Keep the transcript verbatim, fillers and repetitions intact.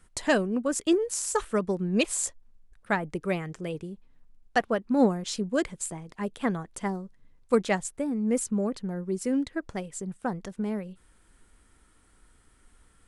tone was insufferable, miss," cried the grand lady. But what more she would have said I cannot tell, for just then Miss Mortimer resumed her place in front of Mary.